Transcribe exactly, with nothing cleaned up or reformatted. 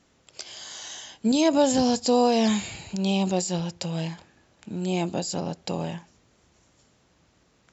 небо золотое небо золотое небо золотое